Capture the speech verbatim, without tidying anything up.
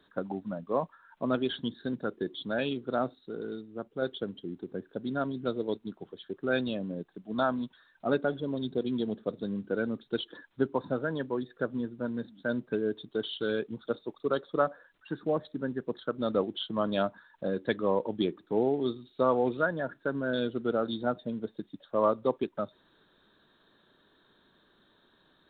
wojska głównego o nawierzchni syntetycznej wraz z zapleczem, czyli tutaj z kabinami dla zawodników, oświetleniem, trybunami, ale także monitoringiem, utwardzeniem terenu, czy też wyposażenie boiska w niezbędny sprzęt, czy też infrastrukturę, która w przyszłości będzie potrzebna do utrzymania tego obiektu. Z założenia chcemy, żeby realizacja inwestycji trwała do piętnastu